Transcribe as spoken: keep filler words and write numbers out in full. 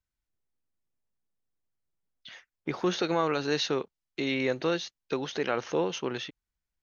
Y justo que me hablas de eso, ¿y entonces te gusta ir al zoo? ¿Sueles ir?